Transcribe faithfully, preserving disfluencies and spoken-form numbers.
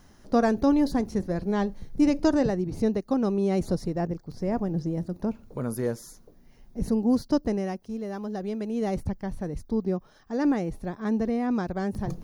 Doctor Antonio Sánchez Bernal, director de la División de Economía y Sociedad del CUSEA. Buenos días, doctor. Buenos días. Es un gusto tener aquí, le damos la bienvenida a esta casa de estudio a la maestra Andrea Marván